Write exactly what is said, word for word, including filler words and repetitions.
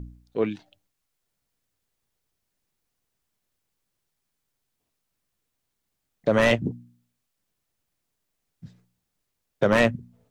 قول لي. تمام. تمام.